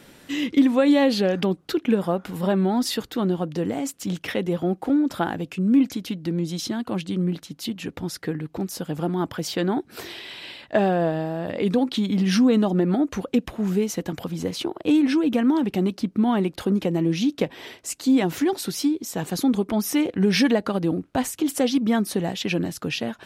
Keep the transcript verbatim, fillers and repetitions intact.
Il voyage dans toute l'Europe, vraiment, surtout en Europe de l'Est. Il crée des rencontres avec une multitude de musiciens. Quand je dis une multitude, je pense que le compte serait vraiment impressionnant. Euh, et donc, il joue énormément pour éprouver cette improvisation. Et il joue également avec un équipement électronique analogique, ce qui influence aussi sa façon de repenser le jeu de l'accordéon. Parce qu'il s'agit bien de cela chez Jonas Kocher,